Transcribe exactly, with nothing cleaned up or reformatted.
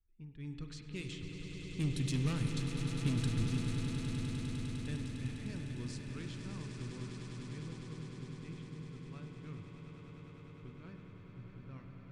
into intoxication, into delight, into belief. And a hand was stretched out towards the veil of meditation of the blind girl, to guide her in the darkness.